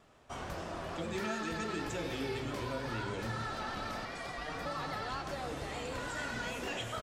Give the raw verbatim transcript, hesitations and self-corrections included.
Còn點咧？你跟住之後你要點樣俾翻你嘅咧？